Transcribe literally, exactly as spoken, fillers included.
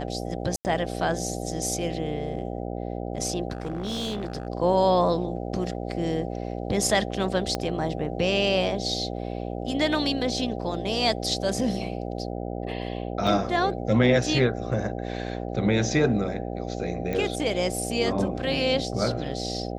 de passar a fase de ser assim pequenino, de colo, porque pensar que não vamos ter mais bebés, ainda não me imagino com netos, estás a ver? Ah, então, também é tipo, cedo, também é cedo, não é? Eles têm dez. Quer dizer, é cedo nove, para estes, claro. Mas